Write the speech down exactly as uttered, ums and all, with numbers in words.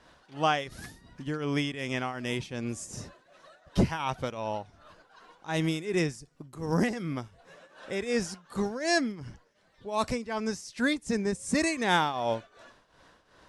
life you're leading in our nation's capital. I mean, it is grim. It is grim walking down the streets in this city now.